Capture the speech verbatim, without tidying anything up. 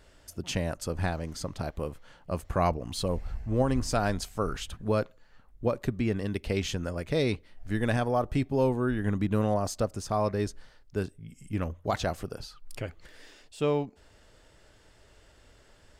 the chance of having some type of, of problem. So warning signs first. What what could be an indication that, like, hey, if you're going to have a lot of people over, you're going to be doing a lot of stuff this holidays, the, you know, watch out for this. Okay. So